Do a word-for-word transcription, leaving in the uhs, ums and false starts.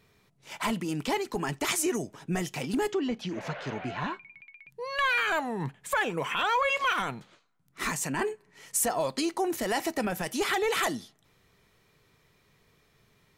هل بإمكانكم أن تحذروا ما الكلمة التي أفكر بها؟ نعم، فلنحاول معا. حسناً، سأعطيكم ثلاثة مفاتيح للحل.